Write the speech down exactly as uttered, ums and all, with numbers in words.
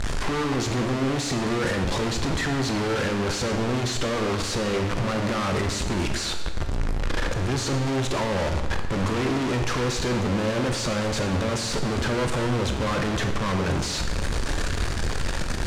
Fear was given the receiver and placed it to his ear, and was suddenly startled, saying, "My God, it speaks." This amused all, but greatly interested the man of science, and thus the telephone was brought into prominence.